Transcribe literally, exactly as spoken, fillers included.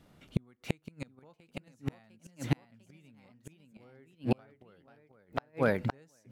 He were taking a book in his hands and reading it word by word. Word.